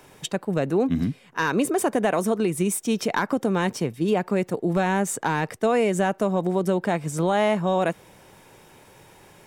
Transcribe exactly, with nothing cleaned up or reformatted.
takú vedu. Mm-hmm. A my sme sa teda rozhodli zistiť, ako to máte vy, ako je to u vás a kto je za toho v úvodzovkách zlého.